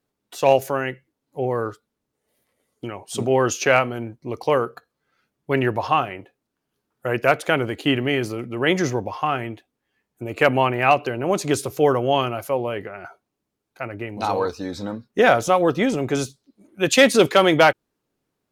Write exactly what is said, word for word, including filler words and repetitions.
Saalfrank or, you know, Sabors, Chapman, Leclerc when you're behind, right? That's kind of the key to me is the, the Rangers were behind and they kept Monty out there. And then once it gets to four to one, I felt like uh, kind of game was not over. Worth using him. Yeah, it's not worth using him because the chances of coming back